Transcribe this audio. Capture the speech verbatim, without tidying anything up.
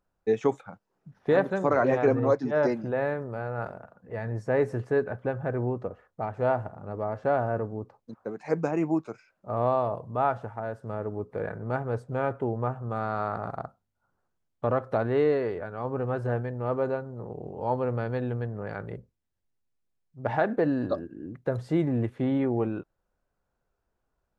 شوفها، في حاول افلام تتفرج عليها كده من يعني وقت في للتاني. افلام انا يعني زي سلسله افلام هاري بوتر بعشقها، انا بعشقها هاري بوتر. انت بتحب هاري بوتر؟ اه بعشق حاجه اسمها هاري بوتر، يعني مهما سمعته ومهما اتفرجت عليه يعني عمري ما ازهق منه ابدا، وعمري ما امل منه يعني. بحب لا. التمثيل اللي فيه